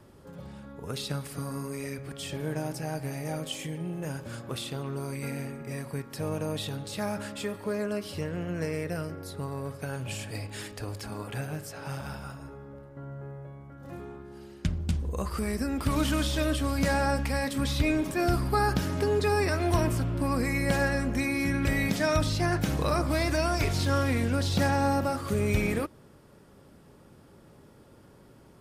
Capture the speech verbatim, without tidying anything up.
我想风也不知道它该要去哪，我想落叶也会偷偷想家，学会了眼泪当作汗水偷偷的擦。我会等枯树生出芽，开出新的花，等着阳光刺破黑暗，第一缕朝霞。我会等一场雨落下，把回忆都